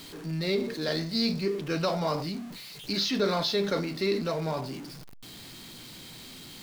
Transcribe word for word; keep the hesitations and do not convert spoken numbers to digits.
née la Ligue de Normandie, issue de l'ancien comité Normandie.